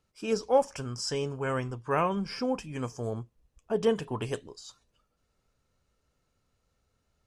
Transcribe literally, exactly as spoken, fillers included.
He is often seen wearing the brown short uniform identical to Hitler's.